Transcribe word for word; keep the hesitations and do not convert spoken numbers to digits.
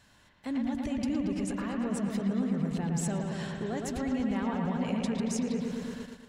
and what they do, because I wasn't familiar with them. So let's bring in now, I want to introduce you to